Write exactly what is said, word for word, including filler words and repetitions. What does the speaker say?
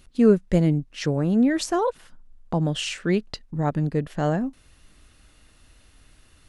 You have been enjoying yourself?" almost shrieked Robin Goodfellow.